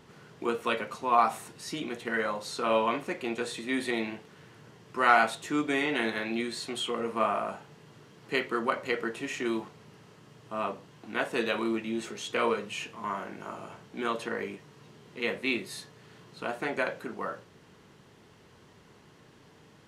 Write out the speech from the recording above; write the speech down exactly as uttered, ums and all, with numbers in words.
with like a cloth seat material. So I'm thinking just using brass tubing and, and use some sort of a paper, wet paper tissue uh, method that we would use for stowage on uh, military A F Vs. So I think that could work.